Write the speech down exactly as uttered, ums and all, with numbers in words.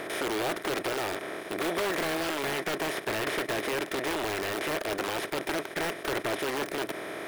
सुरवात करतना गुगल ड्रायवान मेळटा त्या स्प्रेडशीटाचेर तुज्या म्हयन्याचें अदमासपत्रक ट्रॅक करपाचो यत्न कर.